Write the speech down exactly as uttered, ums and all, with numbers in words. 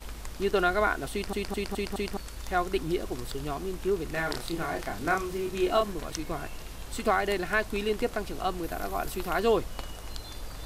Như tôi nói các bạn là suy thoái, suy thoái, suy thoái, suy thoái. Theo cái định nghĩa của một số nhóm nghiên cứu Việt Nam là suy thoái cả năm giê đê pê âm gọi suy thoái. Suy thoái đây là hai quý liên tiếp tăng trưởng âm người ta đã gọi là suy thoái rồi.